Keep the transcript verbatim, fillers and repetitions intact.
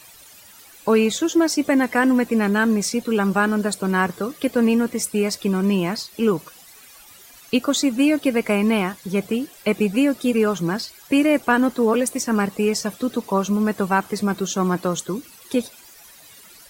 Ο Ιησούς μας είπε να κάνουμε την ανάμνηση του λαμβάνοντας τον άρτο και τον ίνο της Θείας Κοινωνίας, Λουκ είκοσι δύο και δεκαεννέα, γιατί, επειδή ο Κύριος μας, πήρε επάνω του όλες τις αμαρτίες αυτού του κόσμου με το βάπτισμα του σώματός του, και